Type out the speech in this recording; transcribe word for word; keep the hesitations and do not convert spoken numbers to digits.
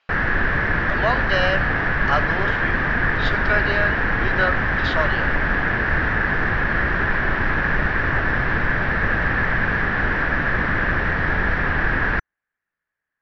Among them are those with circadian rhythm disorder.